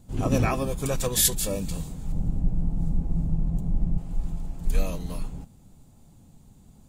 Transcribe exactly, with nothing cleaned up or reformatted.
هذه العظمة كلها بالصدفة انتم. يا الله.